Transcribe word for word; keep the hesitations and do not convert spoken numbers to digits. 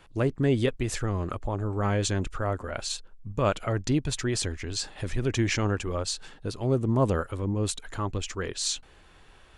Light may yet be thrown upon her rise and progress, but our deepest researches have hitherto shown her to us as only the mother of a most accomplished race.